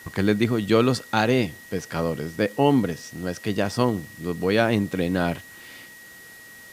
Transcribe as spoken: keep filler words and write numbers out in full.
Porque Él les dijo, yo los haré pescadores de hombres, no es que ya son, los voy a entrenar.